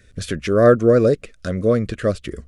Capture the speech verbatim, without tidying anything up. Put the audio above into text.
Mister Gerard Roylake, I'm going to trust you.